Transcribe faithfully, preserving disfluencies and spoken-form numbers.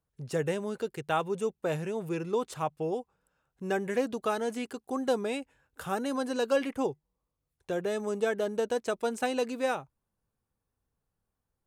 जॾहिं मूं हिक किताब जो पहिरियों विर्लो छापो नंढिड़े दुकान जी हिक कुंड में ख़ाने मंझि लॻलु ॾिठो, तॾहिं मुंहिंजा ॾंद त चपनि सां ई लॻी विया।